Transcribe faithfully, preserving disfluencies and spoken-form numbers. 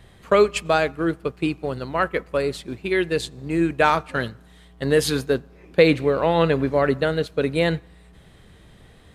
approached by a group of people in the marketplace who hear this new doctrine. And this is the page we're on, and we've already done this, but again,